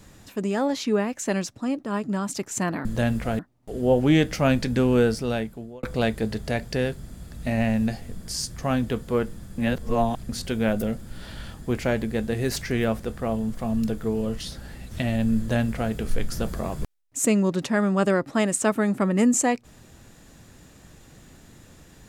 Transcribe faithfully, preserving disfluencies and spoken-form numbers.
For the L S U Ag Center's Plant Diagnostic Center. Then try. What we are trying to do is like work like a detective, and it's trying to put you know, things together. We try to get the history of the problem from the growers and then try to fix the problem. Singh will determine whether a plant is suffering from an insect